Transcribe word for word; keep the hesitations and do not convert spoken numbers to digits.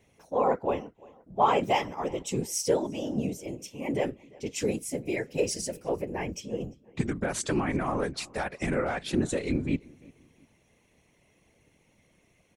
chloroquine. Why then are the two still being used in tandem to treat severe cases of COVID nineteen? To the best of my knowledge, that interaction is an in vitro